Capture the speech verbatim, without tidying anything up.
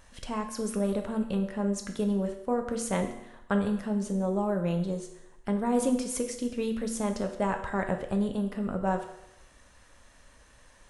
of tax was laid upon incomes beginning with four percent on incomes in the lower ranges and rising to sixty-three percent of that part of any income above